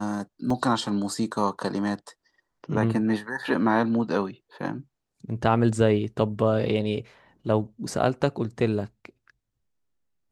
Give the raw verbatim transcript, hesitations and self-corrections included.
ممكن عشان موسيقى كلمات، امم. لكن مش بيفرق معايا المود قوي، فاهم؟ انت عامل زي، طب يعني لو سألتك قلت لك